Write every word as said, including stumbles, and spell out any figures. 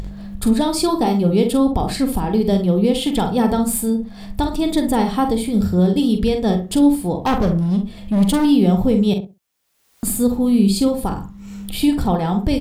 主张修改纽约州保释法律的纽约市长亚当斯，当天正在哈德逊河另一边的州府奥本尼与州议员会面。斯呼吁修法需考量被